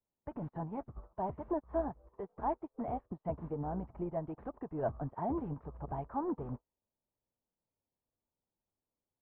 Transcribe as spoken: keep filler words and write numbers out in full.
Beginnt schon jetzt. Bei Fitness First. Bis dreißigsten elften schenken wir Neumitgliedern die Clubgebühr und allen, die im Club vorbeikommen, den